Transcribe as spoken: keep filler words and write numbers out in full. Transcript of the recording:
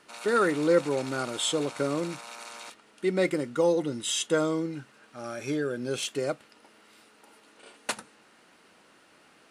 Very liberal amount of silicone. Be making a golden stone uh, here in this step.